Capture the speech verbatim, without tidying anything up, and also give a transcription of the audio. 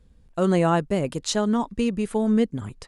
Only I beg it shall not be before midnight.